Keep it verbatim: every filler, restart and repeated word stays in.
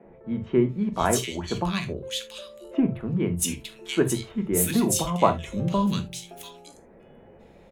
一千一百五十八亩，建成面积四十七点六八万平方米。